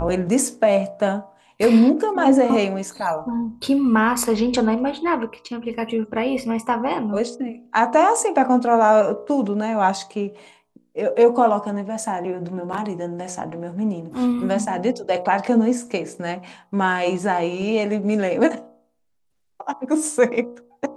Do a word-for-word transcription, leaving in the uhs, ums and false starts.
ele desperta. Eu nunca mais errei uma escala. Nossa, que massa, gente. Eu não imaginava que tinha aplicativo para isso, mas tá vendo? Hoje tem. Até assim, para controlar tudo, né? Eu acho que eu, eu coloco aniversário do meu marido, aniversário do meu menino, Hum, aniversário de tudo. É claro que eu não esqueço, né? Mas aí ele me lembra. Logo cedo.